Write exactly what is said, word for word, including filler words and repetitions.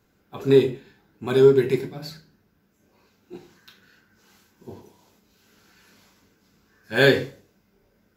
अपने मरे हुए बेटे के पास। है